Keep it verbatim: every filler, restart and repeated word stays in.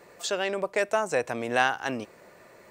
שראינו בקטע זה את המילה אני.